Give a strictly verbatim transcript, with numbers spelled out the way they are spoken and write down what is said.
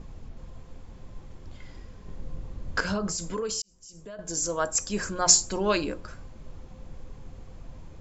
как сбросить тебя до заводских настроек